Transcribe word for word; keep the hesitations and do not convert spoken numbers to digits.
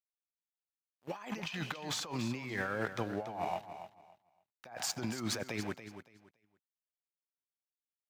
Why did you go so near the wall? That's the news that they would.